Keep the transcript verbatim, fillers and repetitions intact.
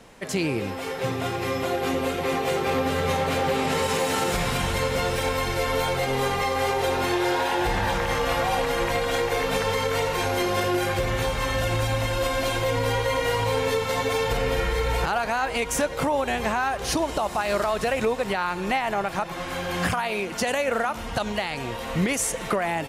thirteen.อีกสักครู่นึงฮะช่วงต่อไปเราจะได้รู้กันอย่างแน่นอนนะครับใครจะได้รับตำแหน่ง Miss Grand